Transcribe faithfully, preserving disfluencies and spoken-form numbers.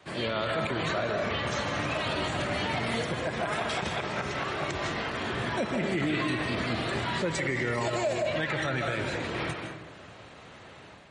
Yeah, I think you're excited. Such a good girl. Make a funny face.